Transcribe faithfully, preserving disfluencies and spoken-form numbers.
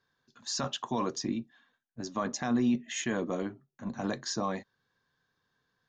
of such quality as Vitaly Scherbo and Alexei.